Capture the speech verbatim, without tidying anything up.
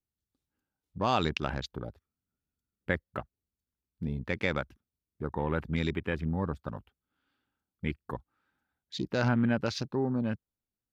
Vaalit lähestyvät. Pekka. Niin tekevät. Joko olet mielipiteesi muodostanut? Mikko. Sitähän minä tässä tuumin,